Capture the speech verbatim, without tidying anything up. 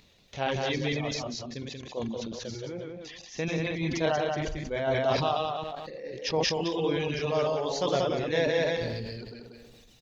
tercihim benim için Türk olmasının sebebi. Senin gibi interaktif veya daha çoklu oyuncular olsa da bile